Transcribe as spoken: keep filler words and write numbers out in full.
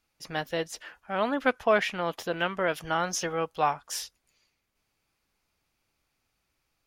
These methods are only proportional to the number of non-zero blocks.